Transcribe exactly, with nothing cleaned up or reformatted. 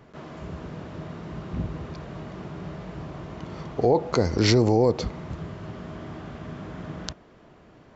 okko живот